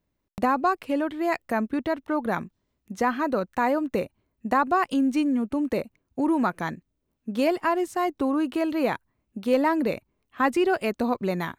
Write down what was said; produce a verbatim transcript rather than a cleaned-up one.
ᱫᱟᱵᱟ ᱠᱷᱮᱞᱚᱸᱰ ᱨᱮᱭᱟᱜ ᱠᱚᱢᱯᱤᱭᱩᱴᱟᱨ ᱯᱨᱳᱜᱨᱟᱢ, ᱡᱟᱦᱟᱸ ᱫᱚ ᱛᱟᱭᱚᱢ ᱛᱮ ᱫᱟᱵᱟ ᱤᱧᱡᱤᱱ ᱧᱩᱛᱩᱢ ᱛᱮ ᱩᱨᱩᱢ ᱟᱠᱟᱱ, ᱜᱮᱞᱟᱨᱮᱥᱟᱭ ᱛᱩᱨᱩᱭ ᱜᱮᱞ ᱨᱮᱭᱟᱜ ᱜᱮᱞᱟᱝ ᱨᱮ ᱦᱟᱹᱡᱤᱨᱚᱜ ᱮᱛᱚᱦᱚᱵ ᱞᱮᱱᱟ ᱾